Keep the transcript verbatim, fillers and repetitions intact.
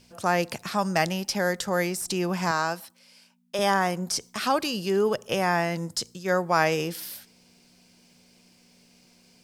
Like, how many territories do you have? And how do you and your wife